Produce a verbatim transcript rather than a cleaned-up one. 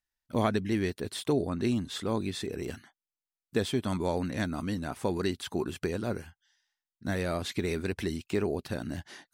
och hade blivit ett stående inslag i serien. Dessutom var hon en av mina favoritskådespelare. När jag skrev repliker åt henne